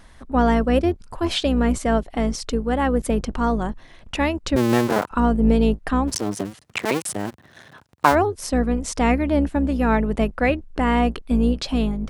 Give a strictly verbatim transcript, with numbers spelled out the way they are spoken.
While I waited, questioning myself as to what I would say to Paula, trying to remember all the many counsels of Teresa, our old servant staggered in from the yard with a great bag in each hand.